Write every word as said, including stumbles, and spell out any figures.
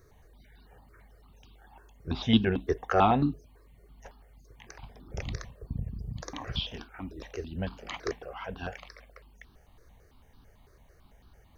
نشيد الإتقان. عندي الكلمات محطوطة وحدها.